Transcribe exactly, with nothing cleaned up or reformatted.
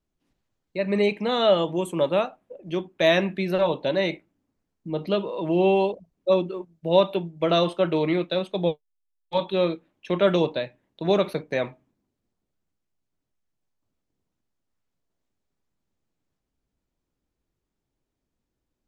यार मैंने एक ना वो सुना था, जो पैन पिज्जा होता है ना एक, मतलब वो बहुत बड़ा उसका डो नहीं होता है, उसका बहुत, बहुत छोटा डो होता है, तो वो रख सकते हैं हम।